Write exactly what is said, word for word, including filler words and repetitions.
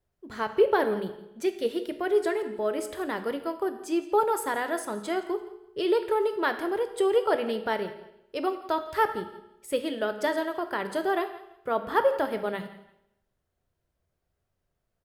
ଭାବି ପାରୁନି ଯେ କେହି କିପରି ଜଣେ ବରିଷ୍ଠ ନାଗରିକଙ୍କ ଜୀବନ ସାରାର ସଞ୍ଚୟକୁ ଇଲେକ୍ଟ୍ରୋନିକ୍ ମାଧ୍ୟମରେ ଚୋରି କରିନେଇପାରେ ଏବଂ ତଥାପି ସେହି ଲଜ୍ଜାଜନକ କାର୍ଯ୍ୟ ଦ୍ୱାରା ପ୍ରଭାବିତ ହେବ ନାହିଁ।